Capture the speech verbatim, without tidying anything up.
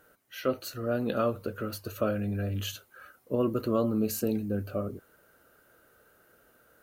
Shots rang out across the firing range, all but one missing their target.